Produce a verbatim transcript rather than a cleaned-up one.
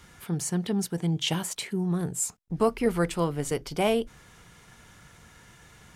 from symptoms within just two months. Book your virtual visit today